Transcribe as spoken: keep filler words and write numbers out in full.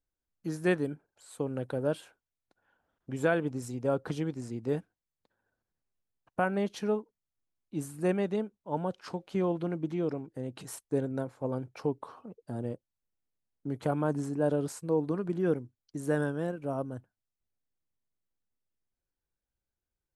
İzledim sonuna kadar. Güzel bir diziydi, akıcı bir diziydi. Supernatural izlemedim ama çok iyi olduğunu biliyorum. Yani kesitlerinden falan çok yani mükemmel diziler arasında olduğunu biliyorum. İzlememe rağmen.